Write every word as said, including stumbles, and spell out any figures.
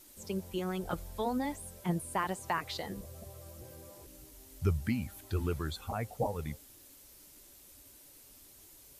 lasting feeling of fullness and satisfaction. The beef delivers high-quality